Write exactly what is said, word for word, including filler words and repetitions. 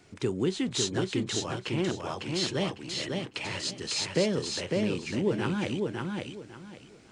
The wizard snuck into our camp while we slept and cast a spell that made you and I